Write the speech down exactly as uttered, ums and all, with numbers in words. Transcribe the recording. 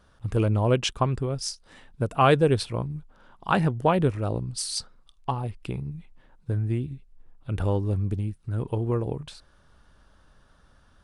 until a knowledge come to us that either is wrong, I have wider realms, I, king, than thee, and hold them beneath no overlords.